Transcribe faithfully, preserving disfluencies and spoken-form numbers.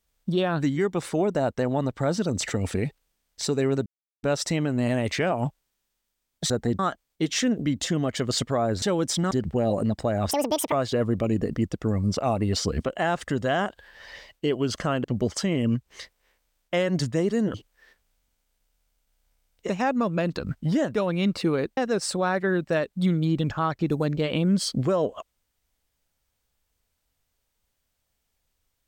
Yeah. The year before that, they won the President's Trophy. So they were the best team in the N H L. So they not, it shouldn't be too much of a surprise. So it's not did well in the playoffs. It was a big surprise to everybody that beat the Bruins, obviously. But after that, it was kind of a team. And they didn't. They had momentum yeah. going into it. They had the swagger that you need in hockey to win games. Well,